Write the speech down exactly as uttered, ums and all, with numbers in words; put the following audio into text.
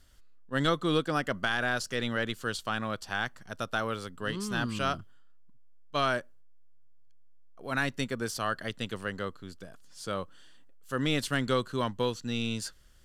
Rengoku looking like a badass getting ready for his final attack. I thought that was a great mm. snapshot. But when I think of this arc, I think of Rengoku's death. So for me, it's Rengoku on both knees.